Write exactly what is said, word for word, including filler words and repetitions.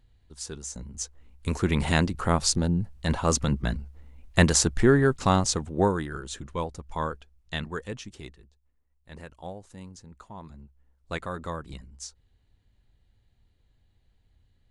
of citizens, including handicraftsmen and husbandmen, and a superior class of warriors who dwelt apart and were educated and had all things in common, like our guardians.